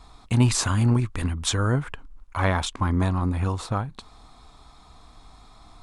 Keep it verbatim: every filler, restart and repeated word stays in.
"Any sign we've been observed?" I asked my men on the hillsides.